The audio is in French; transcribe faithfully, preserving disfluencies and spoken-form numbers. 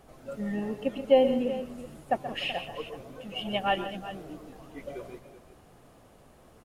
Le capitaine s'approcha du général.